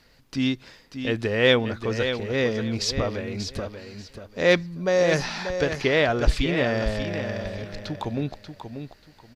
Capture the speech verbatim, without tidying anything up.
ed è una cosa che mi spaventa. E beh, perché alla fine tu comunque